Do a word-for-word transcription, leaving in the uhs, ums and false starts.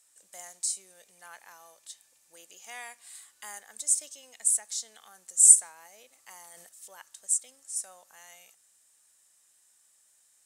band to knot out wavy hair, and I'm just taking a section on the side and flat twisting. So I